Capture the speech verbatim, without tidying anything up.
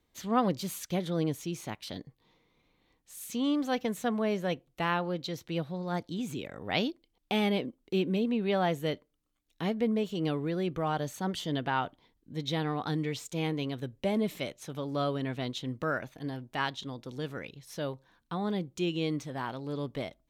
What's wrong with just scheduling a C-section? Seems like in some ways like that would just be a whole lot easier, right? And it, it made me realize that I've been making a really broad assumption about the general understanding of the benefits of a low intervention birth and a vaginal delivery. So I want to dig into that a little bit